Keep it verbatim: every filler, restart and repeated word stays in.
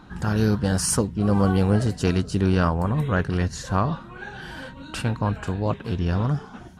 ဒါလေးကိုပြန်ဆုပ်ပြီးတော့မှမြင်ကွင်းစစ်ကျဲလေးကြည့်လို့ရအောင်ပေါ့နော် right ကလေးချောင်း twin control ward area ပေါ့နော်